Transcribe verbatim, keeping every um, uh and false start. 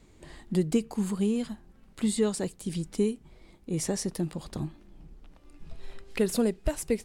de découvrir plusieurs activités, et ça c'est important. Quelles sont les perspectives